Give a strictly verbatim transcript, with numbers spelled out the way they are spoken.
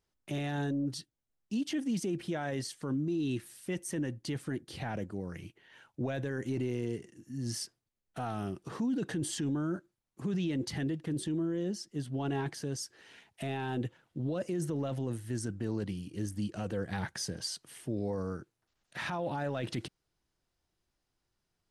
And each of these A P Is for me fits in a different category, whether it is uh, who the consumer, who the intended consumer is, is one axis, and what is the level of visibility is the other axis for how I like to